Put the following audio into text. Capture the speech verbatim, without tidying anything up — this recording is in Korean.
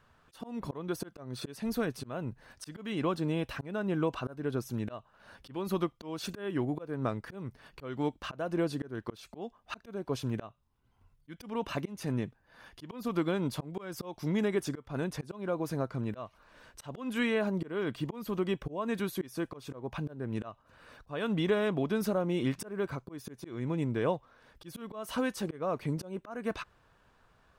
처음 거론됐을 당시 생소했지만 지급이 이뤄지니 당연한 일로 받아들여졌습니다. 기본소득도 시대의 요구가 된 만큼 결국 받아들여지게 될 것이고 확대될 것입니다. 유튜브로 박인채님, 기본소득은 정부에서 국민에게 지급하는 재정이라고 생각합니다. 자본주의의 한계를 기본소득이 보완해줄 수 있을 것이라고 판단됩니다. 과연 미래에 모든 사람이 일자리를 갖고 있을지 의문인데요. 기술과 사회체계가 굉장히 빠르게 바...